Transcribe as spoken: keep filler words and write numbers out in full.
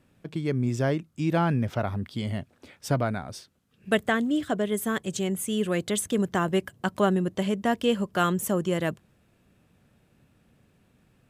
कि ये missile Iran ने फराहम किए हैं। सबानास। बरतानवी खबर रसा एजेंसी रॉयटर्स के मुताबिक अक़वाम मुत्तहिदा के हुक्काम सऊदी अरब